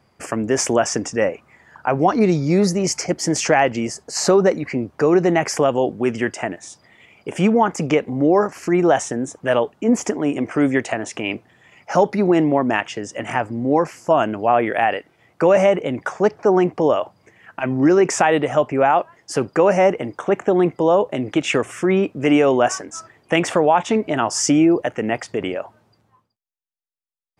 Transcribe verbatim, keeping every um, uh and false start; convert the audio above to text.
from this lesson today. I want you to use these tips and strategies so that you can go to the next level with your tennis. If you want to get more free lessons that'll instantly improve your tennis game, help you win more matches, and have more fun while you're at it, go ahead and click the link below. I'm really excited to help you out, so go ahead and click the link below and get your free video lessons. Thanks for watching, and I'll see you at the next video.